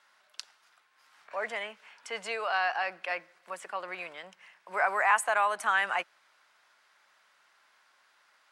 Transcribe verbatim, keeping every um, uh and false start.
or Jenny, to do a, a, a what's it called, a reunion. We're, we're asked that all the time. I